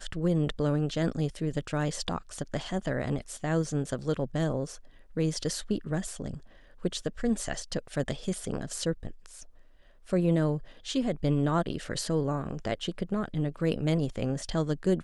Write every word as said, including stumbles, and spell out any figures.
soft wind blowing gently through the dry stalks of the heather and its thousands of little bells raised a sweet rustling, which the princess took for the hissing of serpents. For, you know, she had been naughty for so long that she could not in a great many things tell the good